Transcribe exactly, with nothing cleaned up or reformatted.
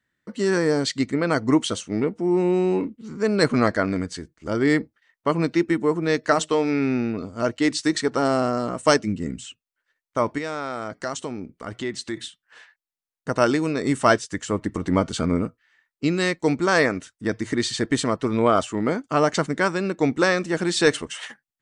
κάποια συγκεκριμένα groups, ας πούμε, που δεν έχουν να κάνουν με cheat. Δηλαδή υπάρχουν τύποι που έχουν custom arcade sticks για τα fighting games, τα οποία custom arcade sticks καταλήγουν, ή fight sticks, ό,τι προτιμάτε σαν όρο, είναι compliant για τη χρήση σε επίσημα τουρνουά, ας πούμε, αλλά ξαφνικά δεν είναι compliant για χρήση σε Xbox.